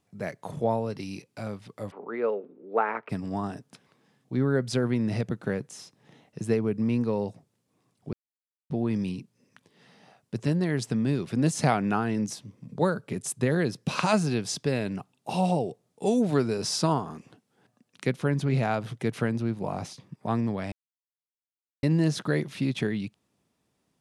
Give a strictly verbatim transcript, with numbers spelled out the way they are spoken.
that quality of, of real lack and want. We were observing the hypocrites as they would mingle with people we meet. But then there's the move, and this is how nines work. It's there is positive spin all over this song. Good friends we have, good friends we've lost along the way. In this great future, you